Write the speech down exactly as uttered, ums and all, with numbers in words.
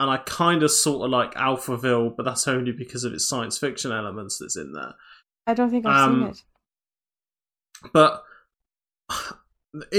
and I kind of sort of like Alphaville, but that's only because of its science fiction elements that's in there. I don't think I've um, seen it. But